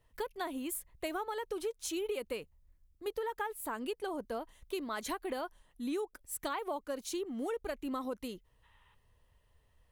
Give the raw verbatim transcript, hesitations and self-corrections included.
ऐकत नाहीस तेव्हा मला तुझी चीड येते. मी तुला काल सांगितलं होतं की माझ्याकडं ल्यूक स्कायवॉकरची मूळ प्रतिमा होती.